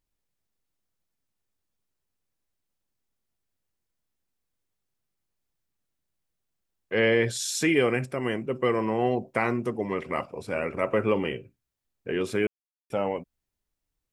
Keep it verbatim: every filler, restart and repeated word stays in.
Eh, sí, honestamente, pero no tanto como el rap. O sea, el rap es lo mío. Yo soy